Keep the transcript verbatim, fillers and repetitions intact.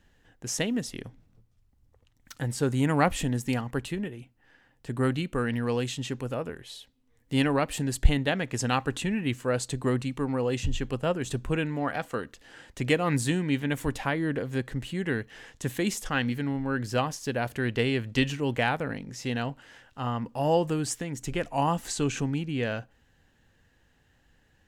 the same as you. And so the interruption is the opportunity to grow deeper in your relationship with others. The interruption, this pandemic, is an opportunity for us to grow deeper in relationship with others, to put in more effort, to get on Zoom even if we're tired of the computer, to FaceTime even when we're exhausted after a day of digital gatherings, you know, um, all those things, to get off social media